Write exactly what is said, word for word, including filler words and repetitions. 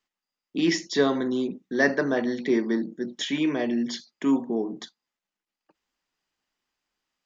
East Germany led the medal table with three medals, two golds.